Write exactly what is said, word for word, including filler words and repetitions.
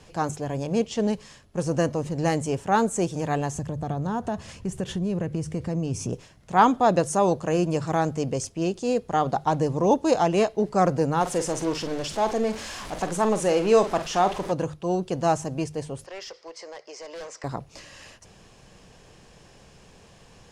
канцлера Нямецчыны, прэзідэнтаў Фінляндзіі і Францыі, генеральнага сакратара НАТО і старшыні Еўрапейскай камісіі. Трамп абяцаў Украіне гарантыі бяспекі, правда, ад Европы, але ў каардынацыі са Злучанымі Штатамі, а таксама заявіў пачатку падрыхтоўкі да асабістай сустрэчы Пуціна і Зеленскага.